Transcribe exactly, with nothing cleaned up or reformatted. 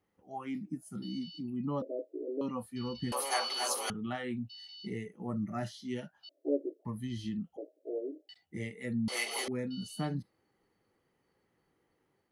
or in Italy, we know that a lot of European countries are relying uh, on Russia for the provision of oil, uh, and when sanctions